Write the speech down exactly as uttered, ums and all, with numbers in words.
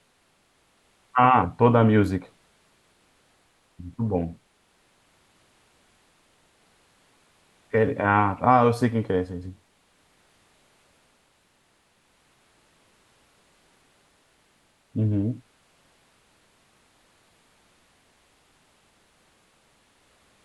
Ah, toda a music. Muito bom. Ele- ah, ah, eu sei quem que é esse aí. Uhum.